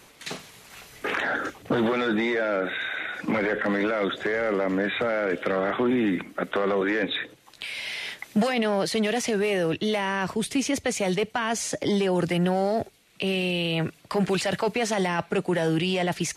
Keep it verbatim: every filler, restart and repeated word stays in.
Muy buenos días, María Camila, a usted, a la mesa de trabajo y a toda la audiencia. Bueno, señora Acevedo, la Justicia Especial de Paz le ordenó eh, compulsar copias a la Procuraduría, a la Fiscalía.